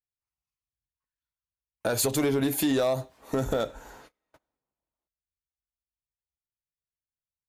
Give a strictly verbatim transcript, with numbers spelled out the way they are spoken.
Ah, surtout les jolies filles, hein.